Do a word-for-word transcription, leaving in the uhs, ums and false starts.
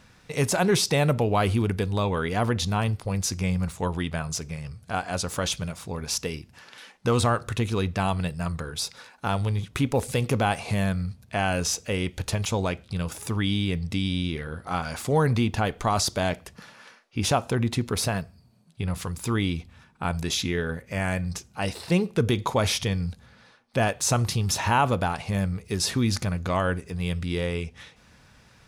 It's understandable why he would have been lower. He averaged nine points a game and four rebounds a game uh, as a freshman at Florida State. Those aren't particularly dominant numbers. Um, when people think about him as a potential like, you know, three and D or uh, four and D type prospect, he shot thirty-two percent, you know, from three um, this year. And I think the big question that some teams have about him is who he's going to guard in the N B A.